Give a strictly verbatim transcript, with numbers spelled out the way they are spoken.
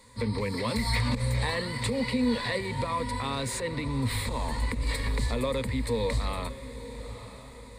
seven point one. And talking about uh, sending far, a lot of people are